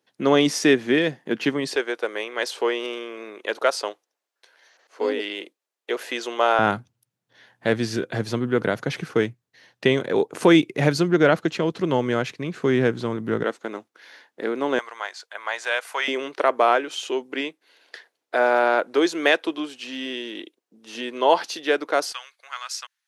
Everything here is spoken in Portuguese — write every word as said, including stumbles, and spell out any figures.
Não é I C V, eu tive um I C V também, mas foi em educação. Foi, hum. eu fiz uma revis, revisão bibliográfica, acho que foi. Tem, eu, foi, revisão bibliográfica tinha outro nome, eu acho que nem foi revisão bibliográfica não. Eu não lembro mais, mas é, foi um trabalho sobre uh, dois métodos de, de norte de educação com relação